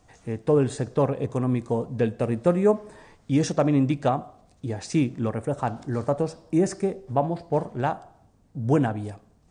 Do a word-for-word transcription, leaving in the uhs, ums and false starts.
eh, todo el sector económico del territorio, y eso también indica, y así lo reflejan los datos, y es que vamos por la buena vía.